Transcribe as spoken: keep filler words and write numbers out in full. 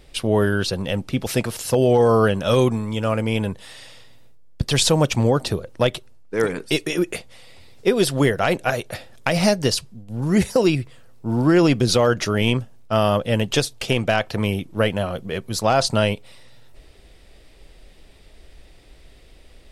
warriors, and, and people think of Thor and Odin, you know what I mean? And but there's so much more to it. Like there is. It, it, it was weird. I, I I had this really, really bizarre dream, uh, and it just came back to me right now. It, it was last night.